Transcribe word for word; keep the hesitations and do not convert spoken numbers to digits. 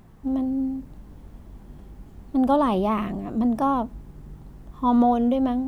มันมันก็หลายอย่างอ่ะมันก็ฮอร์โมนด้วยมั้ง